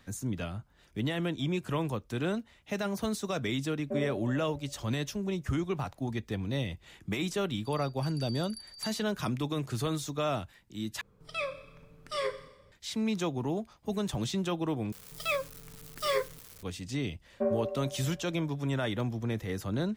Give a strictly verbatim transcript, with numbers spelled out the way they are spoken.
않습니다. 왜냐하면 이미 그런 것들은 해당 선수가 메이저리그에 올라오기 전에 충분히 교육을 받고 오기 때문에 메이저리거라고 한다면 사실은 감독은 그 선수가 이 자... 심리적으로 혹은 정신적으로 뭔 것이지 뭐 어떤 기술적인 부분이나 이런 부분에 대해서는